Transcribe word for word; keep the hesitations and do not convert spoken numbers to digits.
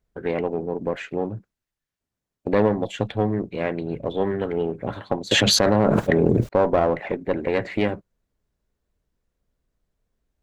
الريال وجمهور برشلونة. ودايما ماتشاتهم يعني أظن ال- في آخر خمستاشر سنة الطابع والحدة اللي جت فيها